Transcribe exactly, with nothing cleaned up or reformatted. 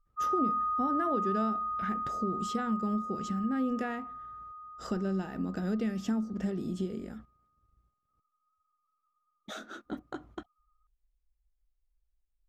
处女哦，那我觉得还土象跟火象那应该合得来吗？感觉有点相互不太理解一样。